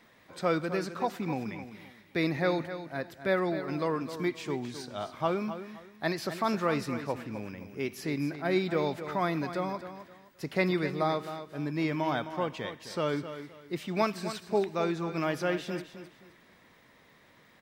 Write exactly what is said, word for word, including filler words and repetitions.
October, there's a coffee morning being held at Beryl and Lawrence Mitchell's uh, home, and it's a fundraising coffee morning. It's in aid of Cry in the Dark, To Kenya with Love, and the Nehemiah Project. So if you want to support those organisations,